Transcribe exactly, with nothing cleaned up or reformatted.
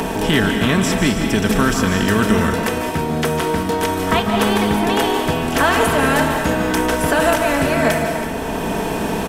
Hear and speak to the person at your door. Hi, Kate, it's me. Hi, Sarah. So happy you're here.